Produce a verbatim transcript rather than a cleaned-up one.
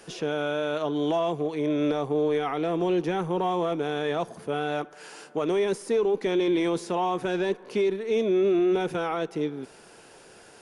شاء الله إنه يعلم الجهر وما يخفى ونيسرك لليسرى فذكر إن نفعت الذكرى